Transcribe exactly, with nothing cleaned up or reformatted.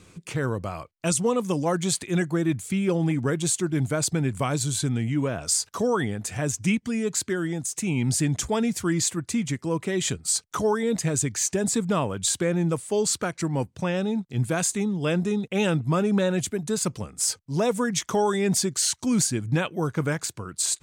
care about. As one of the largest integrated fee-only registered investment advisors in the U S, Corient has deeply experienced teams in twenty-three strategic locations. Corient has extensive knowledge spanning the full spectrum of planning, investing, lending, and money management disciplines. Leverage Corient's exclusive network of experts